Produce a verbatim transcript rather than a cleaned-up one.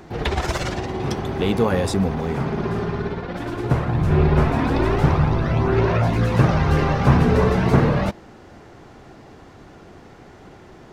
你都係啊，小妹妹。